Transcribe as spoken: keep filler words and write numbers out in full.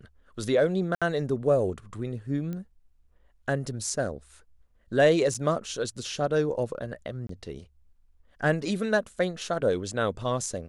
was the only man in the world between whom and himself lay as much as the shadow of an enmity. And even that faint shadow was now passing,